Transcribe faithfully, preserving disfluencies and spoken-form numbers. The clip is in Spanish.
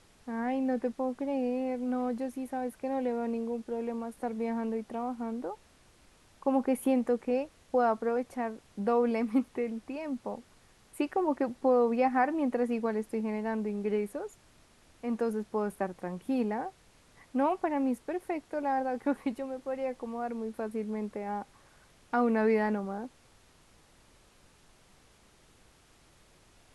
Ay, no te puedo creer. No, yo sí sabes que no le veo ningún problema a estar viajando y trabajando. Como que siento que puedo aprovechar doblemente el tiempo. Sí, como que puedo viajar mientras igual estoy generando ingresos, entonces puedo estar tranquila. No, para mí es perfecto, la verdad, creo que yo me podría acomodar muy fácilmente a, a una vida nómada.